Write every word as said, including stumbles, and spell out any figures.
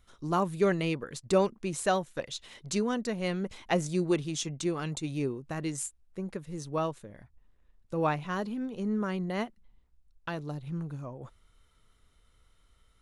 Love your neighbors. Don't be selfish. Do unto him as you would he should do unto you. That is, think of his welfare. Though I had him in my net, I let him go.